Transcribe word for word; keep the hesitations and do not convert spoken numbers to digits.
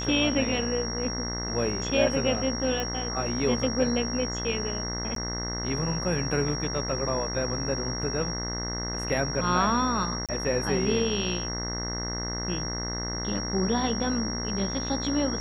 छेद कर देते वही छेद करते थोड़ा सा हाँ ये जैसे गुल्लक में छेद रहता है। इवन उनका इंटरव्यू कितना तगड़ा होता है, बंदा ढूंढते जब स्कैम करना हाँ, है ऐसे ऐसे ही पूरा एकदम जैसे सच में